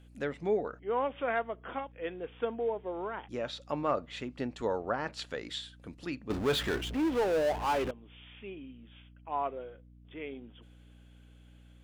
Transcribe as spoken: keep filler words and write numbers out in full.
There's more. You also have a cup and the symbol of a rat. Yes, a mug shaped into a rat's face, complete with whiskers. These are all items seized out of James